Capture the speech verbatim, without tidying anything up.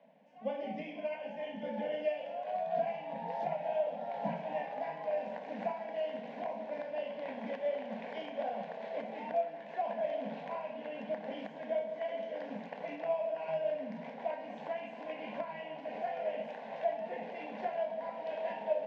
When the demonised things were doing it, Ben, Shadow, cabinet members designing, what we're going to make him give in either. If we couldn't stop him arguing for peace negotiations in Northern Ireland, that disgracefully declaring him as a terrorist, then fifteen Shadow cabinet members